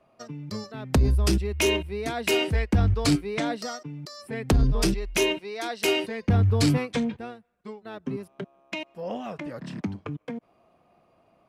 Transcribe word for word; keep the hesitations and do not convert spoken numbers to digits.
Na brisa onde tu viaja, sentando viaja, sentando onde tu viaja, sentando, sentando na brisa. Porra, Teatito.